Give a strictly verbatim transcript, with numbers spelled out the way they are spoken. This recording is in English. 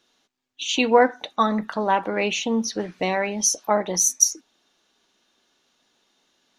She worked on collaborations with various artists.